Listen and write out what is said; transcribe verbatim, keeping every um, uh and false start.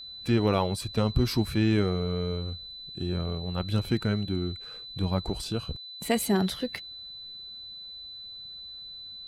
Et voilà, on s'était un peu chauffé euh, et euh, on a bien fait quand même de, de raccourcir. Ça, c'est un truc